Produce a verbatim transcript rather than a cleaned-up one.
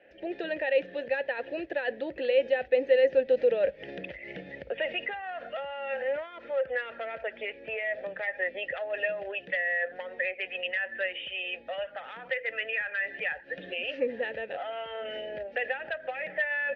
Punctul în care ai spus gata, acum traduc legea pe înțelesul tuturor. Să știi că uh, nu a fost neapărat o chestie în care să zic, aoleu, uite, m-am trezit dimineață și ăsta, asta este menirea mea în viață, știi? Da, da, da. Uh, pe de altă parte,